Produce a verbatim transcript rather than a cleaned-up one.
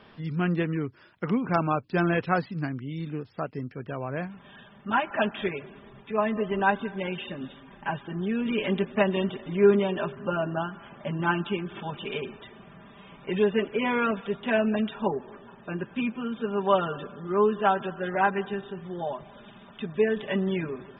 ရည်မှန်းချက်မျိုးအခုအခါမှာပြန်လည်ထားရှိနိုင်ပြီလို့စတင်ပြောကြားပါတယ်။ My country joined the United Nations as the newly independent Union of Burma in nineteen forty-eight. It was an era of determined hope when the peoples of the world rose out of the ravages of war to build anew